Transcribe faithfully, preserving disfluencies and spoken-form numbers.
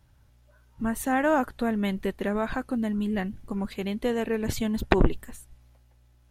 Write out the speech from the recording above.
Massaro actualmente trabaja con el Milan como gerente de relaciones públicas.